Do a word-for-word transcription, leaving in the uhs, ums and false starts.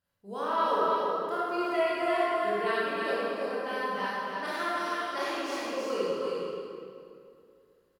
ꯋꯥꯎ! ꯀꯝꯄ꯭ꯌꯨꯇꯔꯗ programming ꯇꯧꯕꯒꯤ ꯃꯇꯥꯡꯗ ꯅꯍꯥꯛ ꯌꯥꯝꯅ ꯍꯩꯁꯤꯡꯕ ꯑꯣꯏ꯫